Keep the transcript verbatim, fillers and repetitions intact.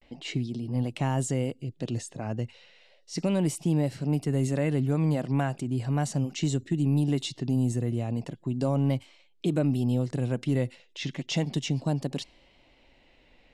civili nelle case e per le strade. Secondo le stime fornite da Israele, gli uomini armati di Hamas hanno ucciso più di mille cittadini israeliani, tra cui donne e bambini, oltre a rapire circa centocinquanta persone.